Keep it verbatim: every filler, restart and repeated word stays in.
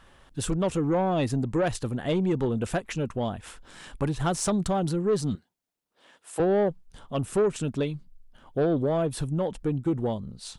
This would not arise in the breast of an amiable and affectionate wife, but it has sometimes arisen. For, unfortunately, all wives have not been good ones.